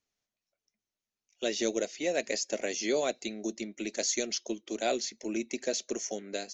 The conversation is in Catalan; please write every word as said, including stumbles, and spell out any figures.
La geografia d'aquesta regió ha tingut implicacions culturals i polítiques profundes.